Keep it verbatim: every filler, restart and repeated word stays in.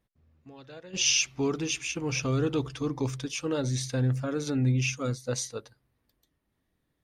مادرش بردش پیش مشاور دکتر، گفته چون عزیزترین فرد زندگیش رو از دست داده.